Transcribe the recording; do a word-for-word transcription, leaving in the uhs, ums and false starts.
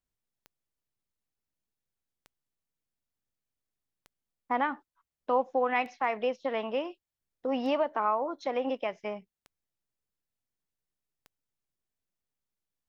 है ना? तो फोर नाइट्स फाइव डेज चलेंगे। तो ये बताओ चलेंगे कैसे?